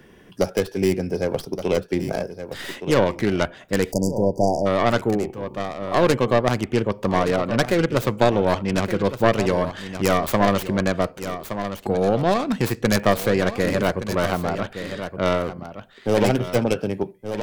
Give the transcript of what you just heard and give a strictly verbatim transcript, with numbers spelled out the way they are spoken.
lähtee sitten liikenteeseen vasta, kun tulee pimeä. Joo, kyllä. Eli niin tuota, aina kun niin tuota, aurinko alkaa vähänkin pilkottamaan ja ne näkee ylipäänsä valoa, niin ne hakeutuvat varjoon ja samalla myöskin menevät koomaan ja sitten ne taas sen jälkeen herää, kun tulee hämärä. Ne on vähän niin kuin semmoinen, että